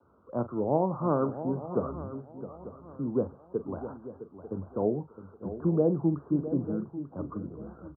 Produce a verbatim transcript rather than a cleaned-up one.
After all harm she has done, she rests at last. And so, the two men whom she has injured have prevailed.